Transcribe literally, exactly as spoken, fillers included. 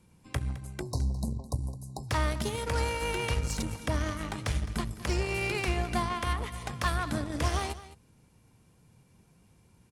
I can't wait to fly. I feel that I'm alive.